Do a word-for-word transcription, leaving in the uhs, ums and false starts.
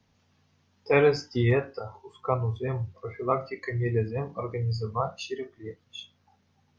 Тӗрӗс диета, усканусем, профилактика меллесем организма ҫирӗплетӗҫ.